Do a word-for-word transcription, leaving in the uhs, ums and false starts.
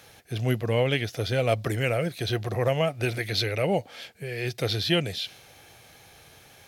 es muy probable que esta sea la primera vez que se programa desde que se grabó eh, estas sesiones.